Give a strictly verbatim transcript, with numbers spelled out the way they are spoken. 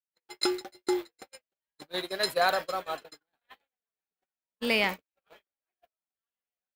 வேடிக்கனே சேர அப்புறம் மாட்டேன் இல்லையா?